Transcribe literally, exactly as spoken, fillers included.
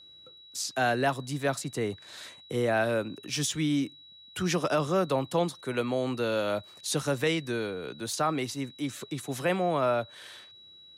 euh, leur diversité. Et euh, je suis toujours heureux d'entendre que le monde euh, se réveille de, de ça, mais il faut, il faut vraiment... Euh,